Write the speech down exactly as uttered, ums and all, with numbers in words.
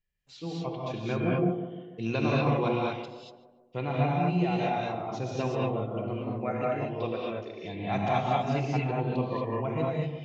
بس هو حاطط في دماغه اللي انا رقم واحد، فانا هبني على على اساس ده، وافضل رقم واحد وافضل يعني قعدت على النفس دي لحد ما اوصل رقم واحد.